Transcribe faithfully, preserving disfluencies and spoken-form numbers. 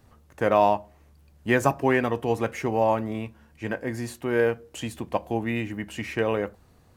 která je zapojena do toho zlepšování, že neexistuje přístup takový, že by přišel